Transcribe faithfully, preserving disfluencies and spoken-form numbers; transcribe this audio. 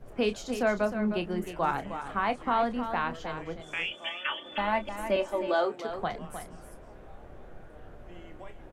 Paige DeSorbo from Giggly Squad. High quality fashion with bag. Say hello to Quince.